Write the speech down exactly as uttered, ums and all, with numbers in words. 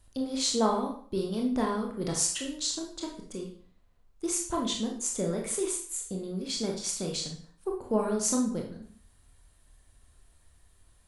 English law being endowed with a strange longevity, this punishment still exists in English legislation for quarrelsome women.